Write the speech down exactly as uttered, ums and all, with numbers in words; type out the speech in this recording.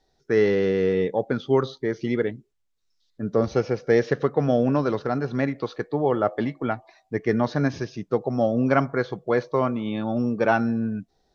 este, open source, que es libre. Entonces, este, ese fue como uno de los grandes méritos que tuvo la película, de que no se necesitó como un gran presupuesto ni un gran